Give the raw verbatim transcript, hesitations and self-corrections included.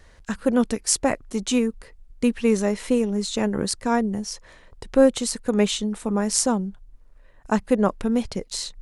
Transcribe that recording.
I could not expect the Duke, deeply as I feel his generous kindness, to purchase a commission for my son. I could not permit it.